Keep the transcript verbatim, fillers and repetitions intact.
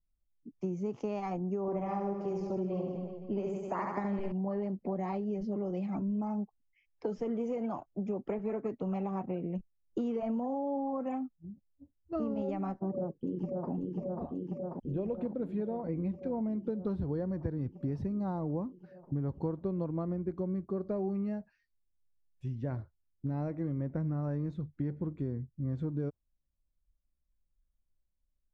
Dice que han llorado, que eso le, le sacan, le mueven por ahí, eso lo dejan manco. Entonces él dice, no, yo prefiero que tú me las arregles. Y demora y me llama con ratico. Yo lo que prefiero en este momento, entonces voy a meter mis pies en agua, me los corto normalmente con mi corta uña y ya. Nada que me metas nada ahí en esos pies porque en esos dedos